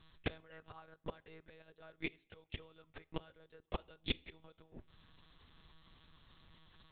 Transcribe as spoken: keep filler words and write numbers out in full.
તેમણે ભારત માટે બે હજાર વીસ ટોક્યો ઓલિમ્પિકમાં રજત પદક જીત્યું હતું.